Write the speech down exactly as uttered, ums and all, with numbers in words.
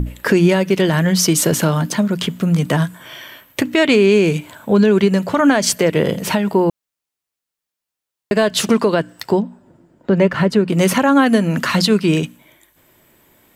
그 이야기를 나눌 수 있어서 참으로 기쁩니다. 특별히 오늘 우리는 코로나 시대를 살고 내가 죽을 것 같고 또 내 가족이, 내 사랑하는 가족이